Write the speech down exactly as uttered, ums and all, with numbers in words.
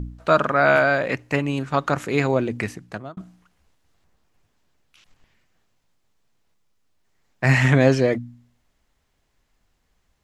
اختار آه، التاني يفكر في ايه هو اللي كسب. تمام. ماشي.